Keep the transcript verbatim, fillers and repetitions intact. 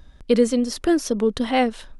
It is indispensable to have